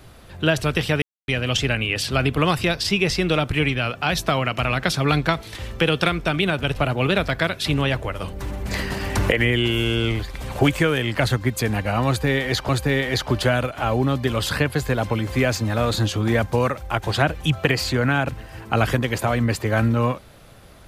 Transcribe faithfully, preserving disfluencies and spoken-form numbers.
La estrategia de de los iraníes. La diplomacia sigue siendo la prioridad a esta hora para la Casa Blanca, pero Trump también advierte para volver a atacar si no hay acuerdo. En el juicio del caso Kitchen acabamos de escuchar a uno de los jefes de la policía señalados en su día por acosar y presionar a la gente que estaba investigando